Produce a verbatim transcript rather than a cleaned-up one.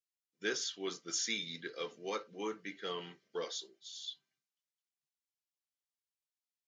This was the seed of what would become Brussels.